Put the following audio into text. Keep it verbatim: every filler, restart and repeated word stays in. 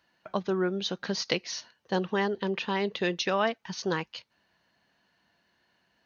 of the room's acoustics than when I'm trying to enjoy a snack.